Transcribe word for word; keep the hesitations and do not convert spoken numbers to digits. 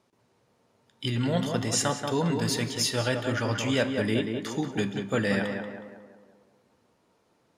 Il montre des symptômes de ce qui serait aujourd'hui appelé trouble bipolaire.